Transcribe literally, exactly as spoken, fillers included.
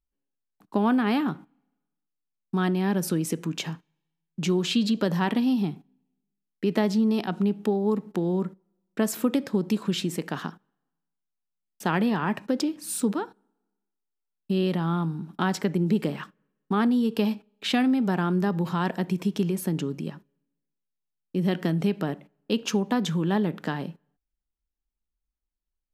कौन आया? मान्या रसोई से पूछा। जोशी जी पधार रहे हैं, पिताजी ने अपनी पोर पोर प्रस्फुटित होती खुशी से कहा। साढ़े आठ बजे सुबह? हे राम, आज का दिन भी गया, माँ ने यह कह क्षण में बरामदा बुहार अतिथि के लिए संजो दिया। इधर कंधे पर एक छोटा झोला लटकाए